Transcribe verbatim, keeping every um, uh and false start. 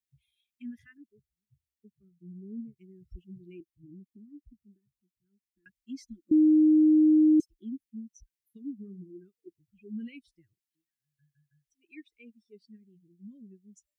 En we gaan het ook over hormonen en een gezonde levensstijl. De vraag die vandaag centraal staat is dan ook is de invloed van hormonen op een gezonde leefstijl. Laten we eerst eventjes naar die hormonen, want